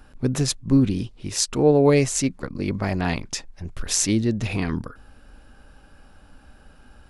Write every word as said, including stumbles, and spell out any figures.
With this booty, he stole away secretly by night and proceeded to Hamburg.